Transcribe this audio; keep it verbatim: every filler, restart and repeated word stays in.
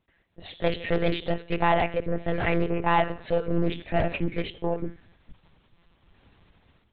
Es spricht für sich, dass die Wahlergebnisse in einigen Wahlbezirken nicht veröffentlicht wurden.